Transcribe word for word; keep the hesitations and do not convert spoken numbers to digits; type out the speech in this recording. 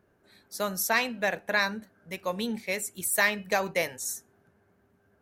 Son Saint-Bertrand de Comminges y Saint-Gaudens.